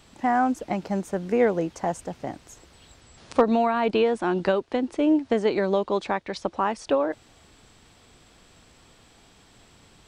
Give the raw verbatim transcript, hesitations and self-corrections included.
pounds and can severely test a fence. For more ideas on goat fencing, visit your local Tractor Supply store